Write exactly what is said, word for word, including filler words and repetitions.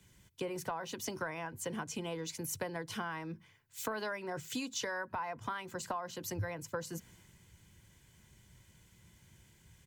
getting scholarships and grants and how teenagers can spend their time furthering their future by applying for scholarships and grants versus